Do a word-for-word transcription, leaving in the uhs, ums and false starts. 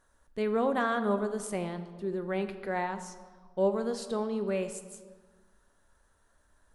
They rode on over the sand, through the rank grass, over the stony wastes.